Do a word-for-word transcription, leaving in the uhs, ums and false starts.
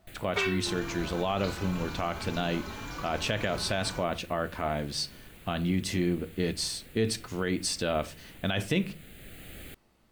Sasquatch researchers, a lot of whom we're talking tonight. Uh, check out Sasquatch Archives on YouTube. It's it's great stuff, and I think